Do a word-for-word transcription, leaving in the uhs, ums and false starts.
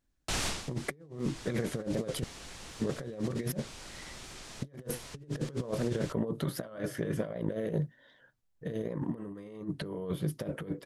Aunque un- el restaurante más chido acá de hamburguesa. Y al día siguiente pues vamos a mirar como tú sabes esa vaina de eh, monumentos, estatuas